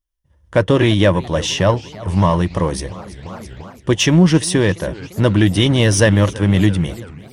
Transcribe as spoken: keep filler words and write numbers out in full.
которые я воплощал в малой прозе. Почему же все это наблюдение за мертвыми людьми?